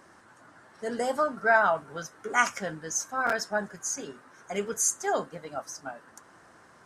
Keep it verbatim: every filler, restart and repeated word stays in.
The level ground was blackened as far as one could see, and it was still giving off smoke.